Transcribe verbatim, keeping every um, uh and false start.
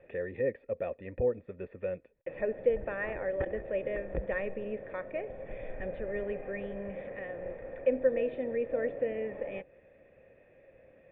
Carrie Hicks about the importance of this event. It's hosted by our Legislative Diabetes Caucus um, to really bring um, information, resources, and